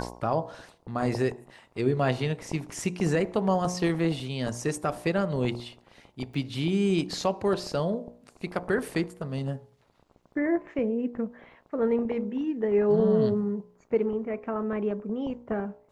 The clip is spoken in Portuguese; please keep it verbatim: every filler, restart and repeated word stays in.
e tal, mas eu imagino que se, se quiser ir tomar uma cervejinha sexta-feira à noite e pedir só porção, fica perfeito também, né? Perfeito. Falando em bebida, Hum, eu experimentei aquela Maria Bonita.